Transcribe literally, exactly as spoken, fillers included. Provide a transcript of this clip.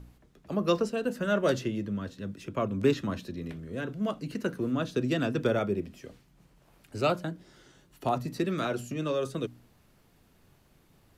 Ama Galatasaray'da Fenerbahçe'ye yedi maç, şey pardon beş maçtır yenilmiyor. Yani bu iki takımın maçları genelde berabere bitiyor. Zaten Fatih Terim ve Ersun Yanal arasında